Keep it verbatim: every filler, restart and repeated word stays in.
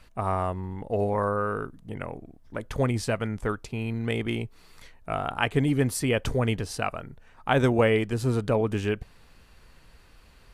um, or, you know, like twenty-seven thirteen maybe. Uh, I can even see a twenty to seven. Either way, this is a double digit